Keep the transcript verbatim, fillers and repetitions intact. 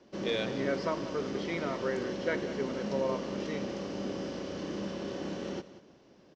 Yeah. And you have something for the machine operator to check it to when they pull it off the machine.